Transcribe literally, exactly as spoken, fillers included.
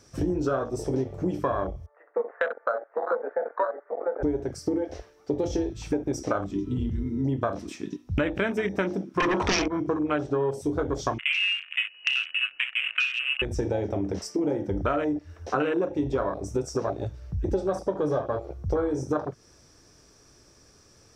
cringe'a, dosłownie quifa, tekstury, to to się świetnie sprawdzi i mi bardzo siedzi. Najprędzej ten typ produktu mógłbym porównać do suchego szampana. Więcej daje tam teksturę i tak dalej, ale lepiej działa, zdecydowanie. I też ma spoko zapach. To jest zapach